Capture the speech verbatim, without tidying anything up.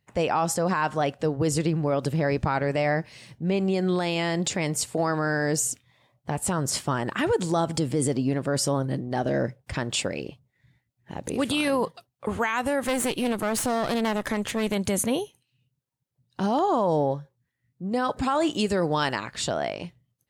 They also have like the Wizarding World of Harry Potter there. Minion Land, Transformers. That sounds fun. I would love to visit a Universal in another country. That'd be Would fun. You rather visit Universal in another country than Disney? Oh, no, probably either one, actually.